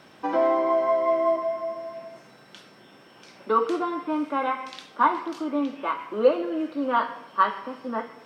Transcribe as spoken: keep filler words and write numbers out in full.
ろくばん線から快速電車上野行きが発車します。